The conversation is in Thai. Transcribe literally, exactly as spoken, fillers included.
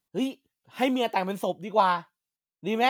เฮ้ยให้เมียแต่งเป็นศพดีกว่าดีไหม